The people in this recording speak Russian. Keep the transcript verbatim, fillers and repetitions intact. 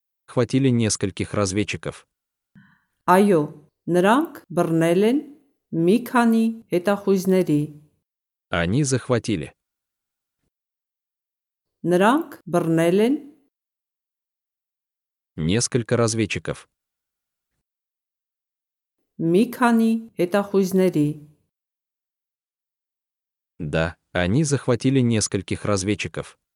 Хватили нескольких разведчиков. Այո, նրանք բռնել են մի քանի հետախույզների. Они захватили. Նրանք բռնել են несколько разведчиков. Մի քանի հետախույզների. Да, они захватили нескольких разведчиков.